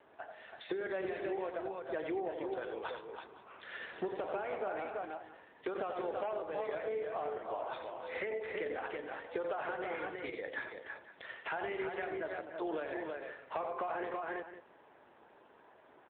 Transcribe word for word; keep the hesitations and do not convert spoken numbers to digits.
Syödä ja juoda ja juoputella. Mutta päivänä, jota tuo palvelija ei arvaa, hetkenä, jota hän ei tiedä. Hänen isäntänsä tulee, hakkaa hänet